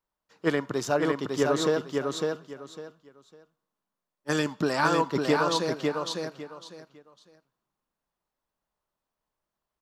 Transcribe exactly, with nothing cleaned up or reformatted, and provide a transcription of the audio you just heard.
el empresario el que quiero ser, quiero ser, quiero ser, quiero ser, el empleado que quiero ser, quiero ser, quiero ser.